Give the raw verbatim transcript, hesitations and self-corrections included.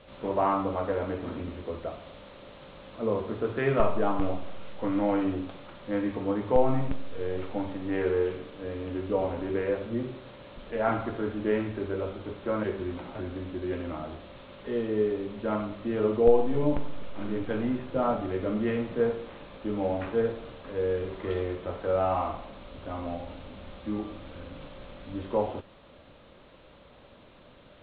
provando magari a mettersi in difficoltà. Allora, questa sera abbiamo con noi Enrico Moriconi, eh, consigliere in Regione dei Verdi e anche presidente dell'Associazione per i diritti degli animali, e Giampiero Godio, ambientalista di Lega Ambiente Piemonte, eh, che tratterà, diciamo, più eh, il discorso